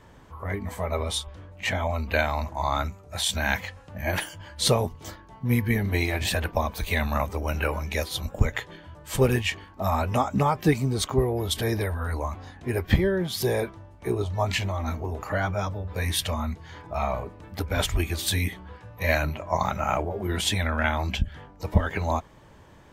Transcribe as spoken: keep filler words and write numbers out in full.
right in front of us, chowing down on a snack. And so, me being me, I just had to pop the camera out the window and get some quick footage, uh, not, not thinking the squirrel would stay there very long. It appears that it was munching on a little crab apple based on uh, the best we could see and on uh, what we were seeing around the parking lot.